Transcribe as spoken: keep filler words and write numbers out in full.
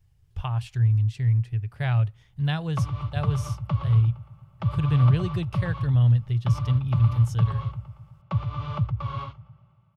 posturing and cheering to the crowd. And that was that was a could have been a really good character moment they just didn't even consider.